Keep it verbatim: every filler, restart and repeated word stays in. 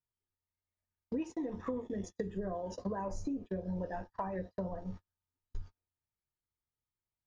Recent improvements to drills allow seed drilling without prior tilling.